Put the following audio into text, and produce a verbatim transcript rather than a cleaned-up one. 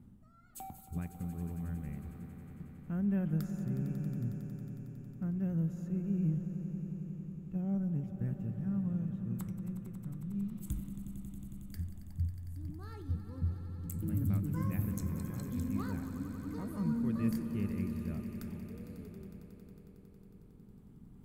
like the Little Mermaid. Under the sea, under the sea, darling, it's better now words will take it from me. Complain about the status of it. Why would you do that? How long before this kid ages up?